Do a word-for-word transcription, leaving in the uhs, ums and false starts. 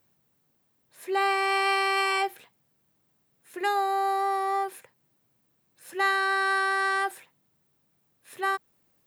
Flèfle, flonfle, flafle, flafle.